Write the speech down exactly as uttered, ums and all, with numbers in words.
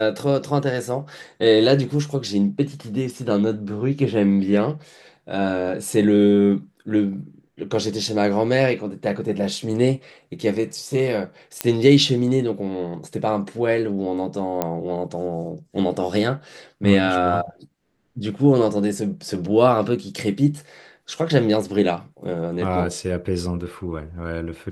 Euh, trop, trop intéressant. Et là, du coup, je crois que j'ai une petite idée aussi d'un autre bruit que j'aime bien. Euh, c'est le, le, le- quand j'étais chez ma grand-mère et qu'on était à côté de la cheminée et qu'il y avait, tu sais, euh, c'était une vieille cheminée, donc on, c'était pas un poêle où on entend, où on entend, on n'entend rien. Mais Ouais, je euh, vois. du coup, on entendait ce, ce bois un peu qui crépite. Je crois que j'aime bien ce bruit-là, euh, Ah, honnêtement. c'est apaisant de fou, ouais. Ouais, le feu